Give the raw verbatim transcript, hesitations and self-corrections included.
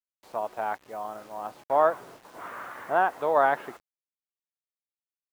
Saw tachyon in the last part. And that door actually